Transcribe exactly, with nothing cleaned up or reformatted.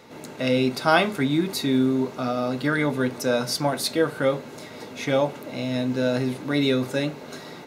a time for you to uh, Gary over at uh, Smart Scarecrow show and uh, his radio thing.